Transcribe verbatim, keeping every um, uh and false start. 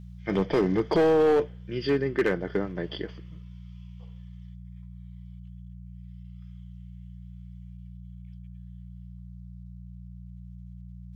あの、多分向こうにじゅうねんくらいはなくならない気がする。